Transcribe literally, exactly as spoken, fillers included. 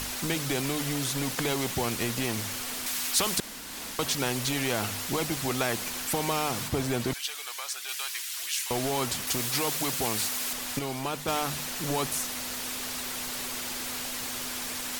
make them no use nuclear weapon again. Sometimes watch Nigeria, where people like former President Olusegun Obasanjo don dey push for world to drop weapons, no matter what